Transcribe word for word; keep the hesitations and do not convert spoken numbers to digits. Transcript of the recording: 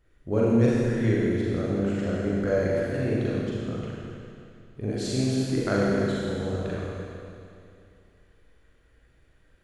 One myth here is not an extravagant bag for any intelligent hunter, and it seems that the ivory is full on doubt.